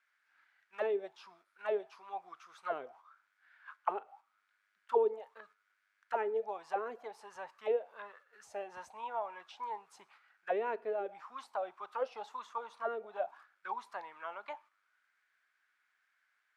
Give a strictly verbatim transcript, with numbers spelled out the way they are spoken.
najveću, najveću moguću snagu. A to, taj njegov zahtjev se, zahtjev, se zasnivao na činjenici da ja kada bih ustao i potrošio svu svoju snagu da, da ustanem na noge,